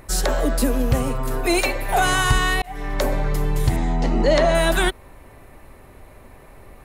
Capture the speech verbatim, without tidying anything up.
So to make me cry and never